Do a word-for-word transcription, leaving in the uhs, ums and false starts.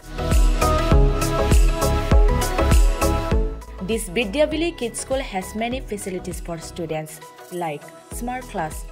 This Vidyavali Kids School has many facilities for students like smart class,